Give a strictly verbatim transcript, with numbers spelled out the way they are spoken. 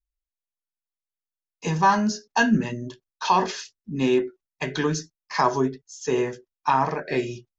Evans yn mynd corff neb eglwys cafwyd sef ar ei